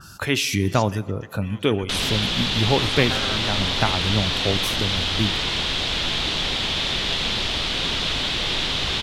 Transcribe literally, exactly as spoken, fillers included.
可以学到这个可能对我一生以后一辈子影响很大的那种投资的能力。